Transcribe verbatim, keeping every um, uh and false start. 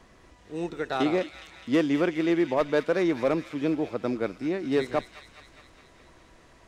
ऊंट कटारा, ठीक है। ये लीवर के लिए भी बहुत बेहतर है, ये वर्म सूजन को खत्म करती है। ये इसका